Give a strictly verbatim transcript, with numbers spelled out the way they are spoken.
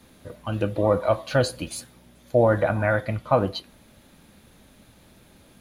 on the Board of Trustees for the American College.